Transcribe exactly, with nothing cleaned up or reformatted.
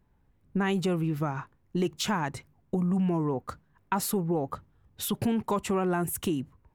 Niger River, Lake Chad, Olumo Rock, Aso Rock, Sukun Cultural Landscape,